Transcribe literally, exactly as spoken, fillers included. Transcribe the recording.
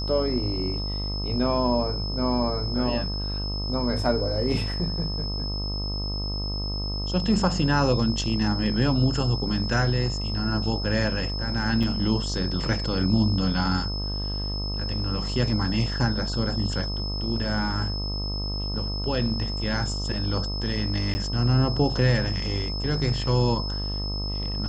y, y no, no, no, no me salgo de ahí. Yo estoy fascinado con China, me veo muchos documentales y no, no lo puedo creer, están a años luz del resto del mundo, la, la tecnología que manejan, las obras de infraestructura, los puentes que hacen, los trenes, no, no, no puedo creer, eh, creo que yo, eh, no